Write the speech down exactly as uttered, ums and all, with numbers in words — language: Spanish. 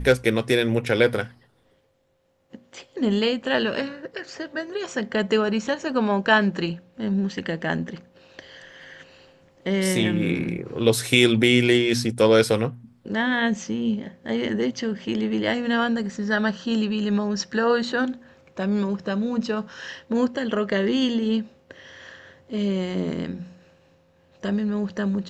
que no tienen mucha letra. Tiene letra, lo, es- es- se vendría a categorizarse como country, es música country. Em, Sí, los hillbillies y todo eso, ¿no? ah, sí, hay- de hecho Hillybilly, hay una banda que se llama Hillybilly Explosion, que también me gusta mucho. Me gusta el rockabilly, eh, también me gusta mucho